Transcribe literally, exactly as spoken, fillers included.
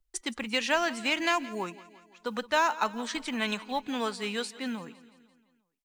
Ты придержала дверь ногой, чтобы та оглушительно не хлопнула за ее спиной.